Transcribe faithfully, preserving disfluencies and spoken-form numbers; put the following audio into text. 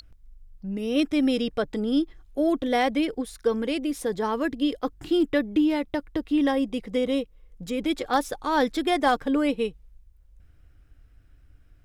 में ते मेरी पत्नी होटलै दे उस कमरे दी सजावट गी अक्खीं टड्डियै टकटकी लाई दिखदे रेह् जेह्‌दे च अस हाल च गै दाखल होए हे।